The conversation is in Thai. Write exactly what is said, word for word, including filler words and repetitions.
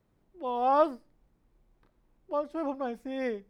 บอสบอสช่วยผมหน่อยสิ